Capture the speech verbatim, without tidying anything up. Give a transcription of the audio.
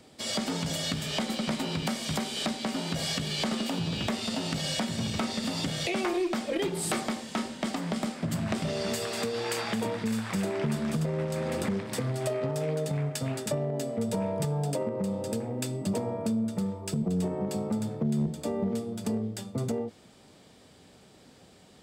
Erik Ritz.